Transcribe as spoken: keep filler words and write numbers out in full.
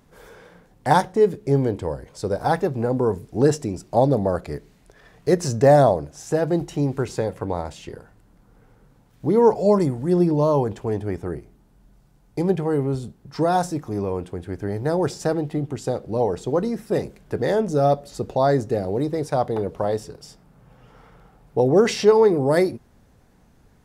Active inventory, so the active number of listings on the market, it's down seventeen percent from last year. We were already really low in twenty twenty-three. Inventory was drastically low in twenty twenty-three, and now we're seventeen percent lower. So what do you think? Demand's up, supply's down. What do you think is happening to prices? Well, we're showing right